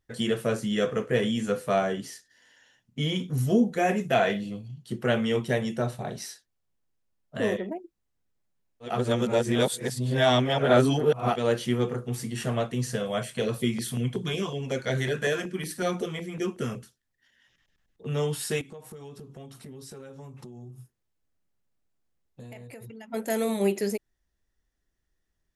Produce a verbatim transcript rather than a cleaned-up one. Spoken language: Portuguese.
Kira fazia, a própria Isa faz. E vulgaridade, que pra mim é o que a Anitta faz. Tudo É, bem. por exemplo, das ilhas, assim, já é uma braço apelativa para conseguir chamar atenção. Acho que ela fez isso muito bem ao longo da carreira dela e por isso que ela também vendeu tanto. Não sei qual foi o outro ponto que você levantou. É porque eu fui levantando muitos.